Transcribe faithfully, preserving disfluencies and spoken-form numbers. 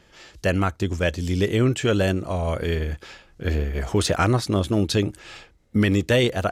Danmark, det kunne være det lille eventyrland og øh, øh, H C Andersen og sådan nogle ting. Men i dag er der